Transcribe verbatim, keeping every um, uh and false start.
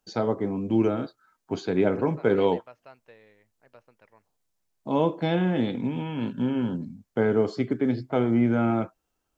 pensaba que en Honduras pues sería el ron, También hay pero... bastante, hay bastante ron. Ok, mm, mm, pero sí que tienes esta bebida